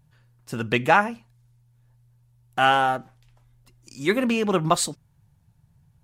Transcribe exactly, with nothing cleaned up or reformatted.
to the big guy, uh, you're going to be able to muscle